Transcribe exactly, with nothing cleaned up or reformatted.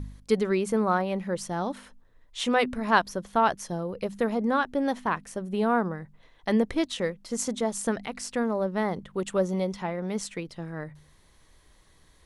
Did the reason lie in herself? She might perhaps have thought so if there had not been the facts of the armor, and the picture to suggest some external event which was an entire mystery to her.